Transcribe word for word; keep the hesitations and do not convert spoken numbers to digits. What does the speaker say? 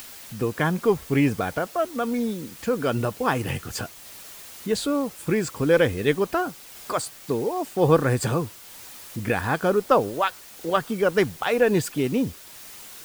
दोकानको फ्रिजबाट त नमिठो गन्ध पो आइरहेको छ। यसो फ्रिज खोलेर हेरेको त कस्तो फोहोर रहेछ हौ। ग्राहकहरू त वाक वाकी गर्दै बाहिर निस्किए नि।